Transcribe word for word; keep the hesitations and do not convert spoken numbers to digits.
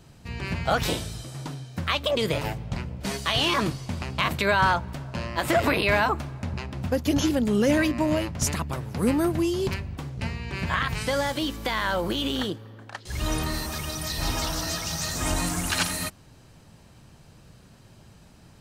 Okay, I can do this. I am, after all, a superhero. But can even Larry Boy stop a rumor weed? Hasta la vista, weedy.